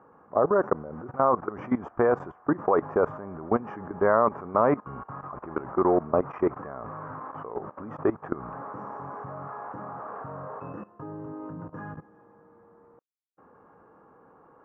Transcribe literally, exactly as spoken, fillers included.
I recommend it. Now that the machine's passed its pre-flight testing, the wind should go down tonight, and I'll give it a good old night shakedown. So please stay tuned.